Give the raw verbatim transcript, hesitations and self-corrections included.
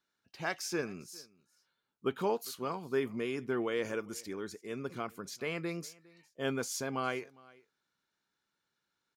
Texans. The Colts, well, they've made their way ahead of the Steelers in the conference standings, and the semi